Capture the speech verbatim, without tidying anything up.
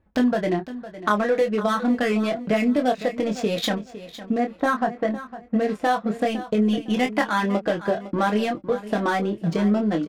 പത്തൊൻപതിന് അവളുടെ വിവാഹം കഴിഞ്ഞ് രണ്ട് വർഷത്തിന് ശേഷം മിർസ ഹസൻ, മിർസ ഹുസൈൻ എന്നീ ഇരട്ട ആൺമക്കൾക്ക് മറിയം ഉസ് സമാനി ജന്മം നൽകി.